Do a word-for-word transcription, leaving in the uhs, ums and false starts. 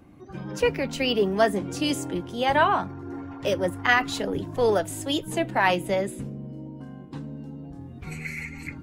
Trick-or-treating wasn't too spooky at all. It was actually full of sweet surprises.